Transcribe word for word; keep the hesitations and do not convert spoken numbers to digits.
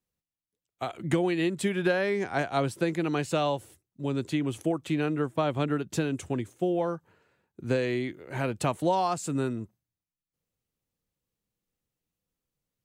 uh, going into today, I, I was thinking to myself when the team was fourteen under five hundred at ten and twenty-four, they had a tough loss, and then